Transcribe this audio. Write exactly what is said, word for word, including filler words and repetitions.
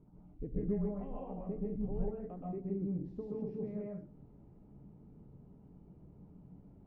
If you're going, oh, I'm taking politics, I'm taking social stance,